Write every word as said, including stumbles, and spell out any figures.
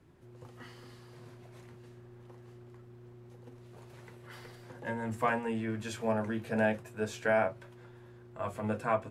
And then finally you just want to reconnect the strap uh, from the top of